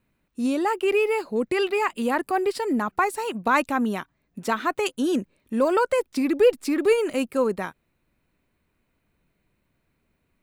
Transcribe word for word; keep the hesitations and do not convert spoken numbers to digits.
ᱤᱭᱮᱞᱟᱜᱤᱨᱤ ᱨᱮ ᱦᱳᱴᱮᱞ ᱨᱮᱭᱟᱜ air condition ᱱᱟᱯᱟᱭ ᱥᱟᱹᱦᱤᱡ ᱵᱟᱭ ᱠᱟᱹᱢᱤᱭᱟ, ᱡᱟᱦᱟᱸᱛᱮ ᱤᱧ ᱞᱚᱞᱚᱛᱮ ᱪᱤᱲᱵᱤᱲ ᱪᱤᱲᱵᱤᱲᱤᱧ ᱟᱹᱭᱠᱟᱹᱣ ᱮᱫᱟ ᱾